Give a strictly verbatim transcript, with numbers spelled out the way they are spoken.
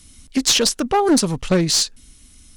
It's just the bones of a place.